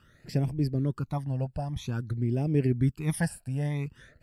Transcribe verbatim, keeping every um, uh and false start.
כשאנחנו בזמנו כתבנו לא פעם שהגמילה מריבית אפס תהיה